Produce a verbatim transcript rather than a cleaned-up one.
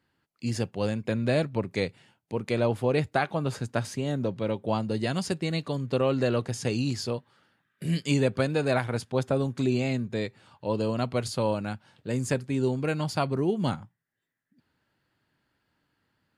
Y se puede entender porque, porque la euforia está cuando se está haciendo, pero cuando ya no se tiene control de lo que se hizo y depende de la respuesta de un cliente o de una persona, la incertidumbre nos abruma.